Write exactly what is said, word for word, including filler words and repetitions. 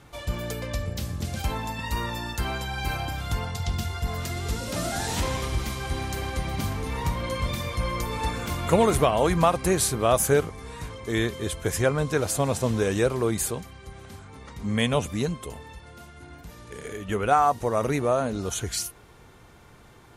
¿Cómo les va? Hoy martes va a hacer, eh, especialmente en las zonas donde ayer lo hizo, menos viento. Eh, lloverá por arriba en los extremos